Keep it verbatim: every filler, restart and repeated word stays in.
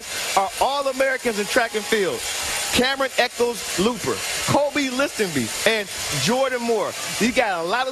are All-Americans in track and field. Cameron Echols Looper, Kobe Listenby, and Jordan Moore. You got a lot of